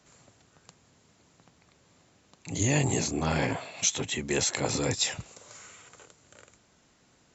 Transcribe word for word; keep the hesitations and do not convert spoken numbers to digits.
я не знаю что тебе сказать